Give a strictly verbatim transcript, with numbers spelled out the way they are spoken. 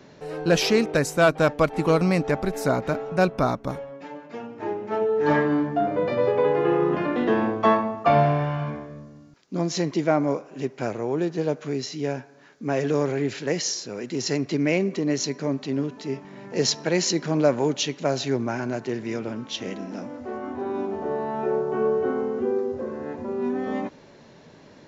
La scelta è stata particolarmente apprezzata dal Papa. Non sentivamo le parole della poesia, ma il loro riflesso ed i sentimenti in essi contenuti espressi con la voce quasi umana del violoncello.